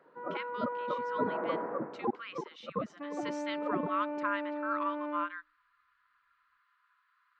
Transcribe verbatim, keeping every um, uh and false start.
Kim Mulkey, she's only been two places. She was an assistant for a long time at her alma mater.